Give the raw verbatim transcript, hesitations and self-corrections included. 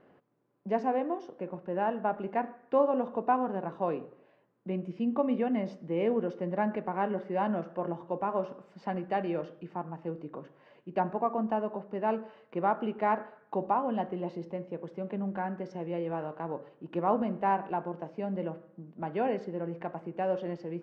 Ya sabemos que Cospedal va a aplicar todos los copagos de Rajoy. veinticinco millones de euros tendrán que pagar los ciudadanos por los copagos sanitarios y farmacéuticos. Y tampoco ha contado Cospedal que va a aplicar copago en la teleasistencia, cuestión que nunca antes se había llevado a cabo, y que va a aumentar la aportación de los mayores y de los discapacitados en el servicio